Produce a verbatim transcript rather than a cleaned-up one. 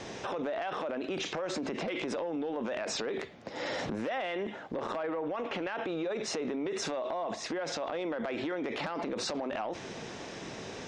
on each person to take his own lulav ve'esrik, then l'chayra, one cannot be yotzei the mitzvah of Sfiras HaOmer by hearing the counting of someone else.